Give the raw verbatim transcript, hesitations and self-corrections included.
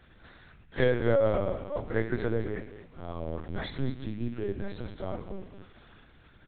फिर ऑपरेटर चले गए और नेशनल टीवी पे नेशनल स्टार को